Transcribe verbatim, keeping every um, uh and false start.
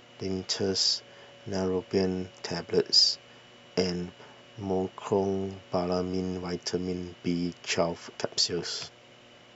Linctus Neurobion Tablets and Mecobalamin Vitamin B twelve Capsules